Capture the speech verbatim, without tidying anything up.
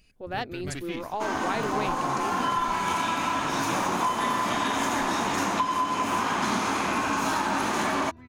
Well, that means we were all wide awake.